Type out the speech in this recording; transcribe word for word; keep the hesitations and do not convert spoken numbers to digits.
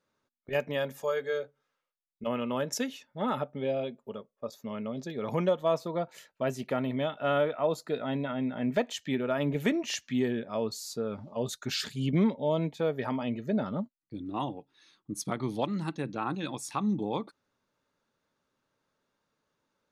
Wir hatten ja in Folge neunundneunzig, ah, hatten wir, oder was, neunundneunzig oder hundert war es sogar, weiß ich gar nicht mehr, äh, ausge, ein, ein, ein Wettspiel oder ein Gewinnspiel aus, äh, ausgeschrieben und äh, wir haben einen Gewinner, ne? Genau. Und zwar gewonnen hat der Daniel aus Hamburg.